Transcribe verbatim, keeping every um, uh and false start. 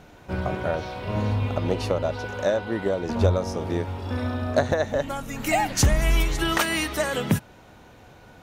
on earth. And make sure that every girl is jealous of you. Nothing can change the way that I'm